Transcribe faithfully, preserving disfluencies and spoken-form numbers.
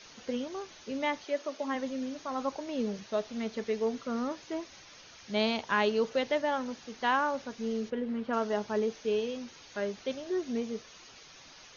prima, e minha tia ficou com raiva de mim e falava comigo. Só que minha tia pegou um câncer, né? Aí eu fui até ver ela no hospital, só que infelizmente ela veio a falecer. Faz tem nem dois meses